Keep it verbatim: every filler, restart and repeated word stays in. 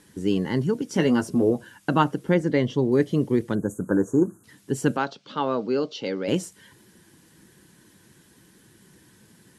And he'll be telling us more about the Presidential Working Group on Disability, the Sabat Power Wheelchair Race,